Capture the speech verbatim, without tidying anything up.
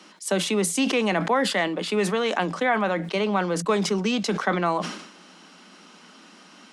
So she was seeking an abortion, but she was really unclear on whether getting one was going to lead to criminal